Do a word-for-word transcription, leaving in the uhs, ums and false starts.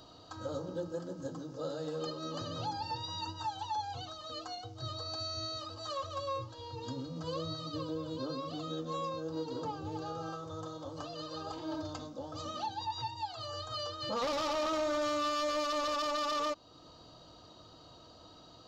राम धन धन पायो